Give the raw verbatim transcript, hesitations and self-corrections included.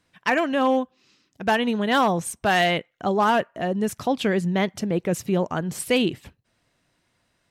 I don't know about anyone else, but a lot in this culture is meant to make us feel unsafe.